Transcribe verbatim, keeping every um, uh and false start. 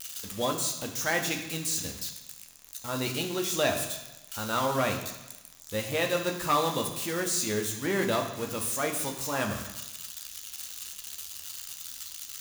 Once, a tragic incident. On the English left, on our right, the head of the column of cuirassiers reared up with a frightful clamor.